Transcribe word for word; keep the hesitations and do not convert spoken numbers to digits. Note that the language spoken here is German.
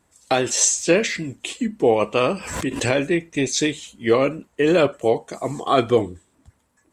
Als Session-Keyboarder beteiligte sich Jörn Ellerbrock am Album.